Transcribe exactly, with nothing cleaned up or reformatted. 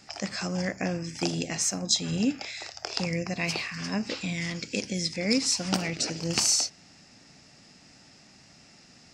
the color of the S L G here that I have, and it is very similar to this